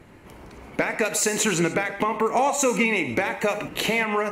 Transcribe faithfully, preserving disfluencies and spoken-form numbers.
Backup sensors in the back bumper. Also getting a backup camera